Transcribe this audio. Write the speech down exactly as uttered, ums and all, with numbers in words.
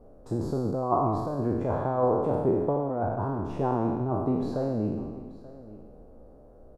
Tinsundar, Istandra Chahal, Japit Bumrah, Ahmad Shami, Navdeep Saini.